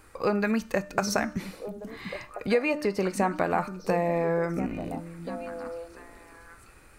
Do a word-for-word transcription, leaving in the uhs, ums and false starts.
Under mitt ett, alltså så här, jag vet ju till exempel att eh,